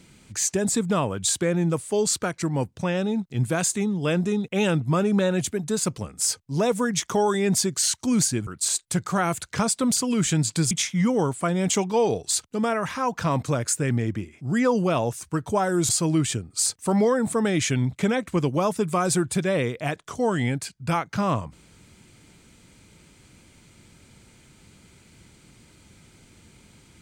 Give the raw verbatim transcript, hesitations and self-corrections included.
Extensive knowledge spanning the full spectrum of planning, investing, lending, and money management disciplines. Leverage Corient's exclusive experts to craft custom solutions to reach your financial goals, no matter how complex they may be. Real wealth requires solutions. For more information, connect with a wealth advisor today at corient dot com.